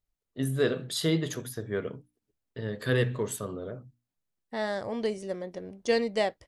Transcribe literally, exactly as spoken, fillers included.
İzlerim. Şeyi de çok seviyorum. Ee, Karayip Korsanları. He, onu da izlemedim. Johnny Depp.